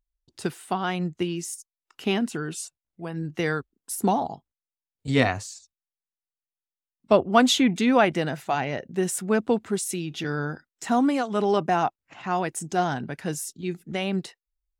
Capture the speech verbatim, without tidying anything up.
to find these cancers when they're small. Yes. But once you do identify it, this Whipple procedure, tell me a little about how it's done, because you've named